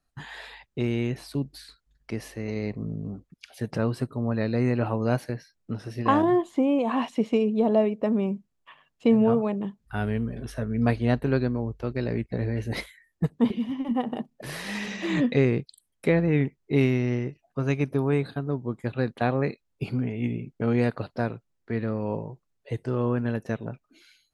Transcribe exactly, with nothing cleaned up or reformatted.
Eh, Suits, que se, mm, se traduce como la ley de los audaces. No sé si la... Ah, sí, ah, sí, sí, ya la vi también. Sí, muy No, buena. a mí, me- o sea, imagínate lo que me gustó que la vi tres veces. Eh, Karen, eh, o sea que te voy dejando porque es re tarde y me, y me voy a acostar, pero estuvo buena la charla.